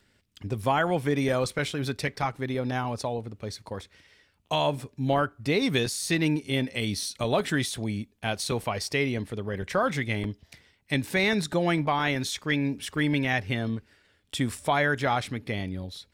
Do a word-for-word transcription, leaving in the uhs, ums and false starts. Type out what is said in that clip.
the viral video, especially it was a TikTok video now, it's all over the place, of course, of Mark Davis sitting in a, a luxury suite at SoFi Stadium for the Raider-Charger game, and fans going by and scream, screaming at him to fire Josh McDaniels.